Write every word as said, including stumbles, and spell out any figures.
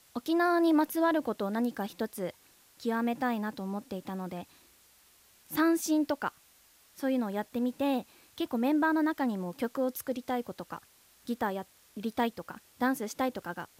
沖縄にまつわることを何か一つ極めたいなと思っていたので、三線とかそういうのをやってみて、結構メンバーの中にも曲を作りたい子とかギターやりたいとかダンスしたいとかが